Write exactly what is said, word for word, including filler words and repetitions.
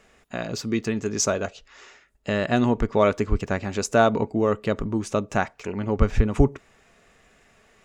eh, så byter inte till Psyduck. Eh, en H P kvar efter quick attack, kanske stab och work up boostad tackle. Min H P försvinner fort.